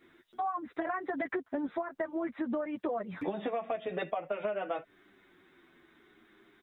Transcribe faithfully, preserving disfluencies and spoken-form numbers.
Nu am speranță decât în foarte mulți doritori. Cum se va face departajarea dacă